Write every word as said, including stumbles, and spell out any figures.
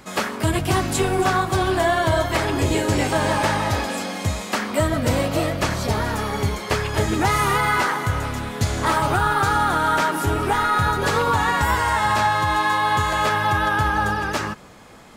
Gonna capture all the love in the universe. Gonna make it shine and wrap our arms around the world.